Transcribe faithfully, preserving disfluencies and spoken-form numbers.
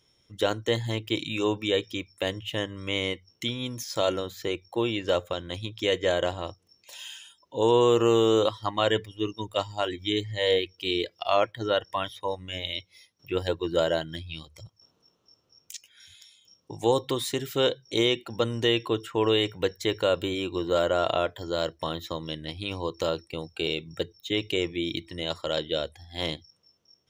जानते हैं कि ई ओ बी आई की पेंशन में तीन सालों से कोई इजाफा नहीं किया जा रहा और हमारे बुज़ुर्गों का हाल ये है कि आठ हज़ार पाँच सौ में जो है गुजारा नहीं होता। वो तो सिर्फ़ एक बंदे को छोड़ो, एक बच्चे का भी गुजारा आठ हज़ार पाँच सौ में नहीं होता, क्योंकि बच्चे के भी इतने अखराजात हैं।